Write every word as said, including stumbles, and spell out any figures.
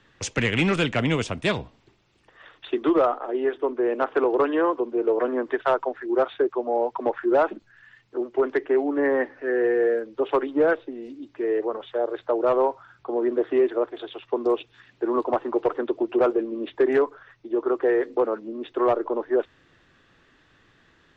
los peregrinos del Camino de Santiago. Sin duda, ahí es donde nace Logroño, donde Logroño empieza a configurarse como, como ciudad, un puente que une eh, dos orillas y, y que, bueno, se ha restaurado, como bien decíais, gracias a esos fondos del uno coma cinco por ciento cultural del Ministerio, y yo creo que, bueno, el ministro lo ha reconocido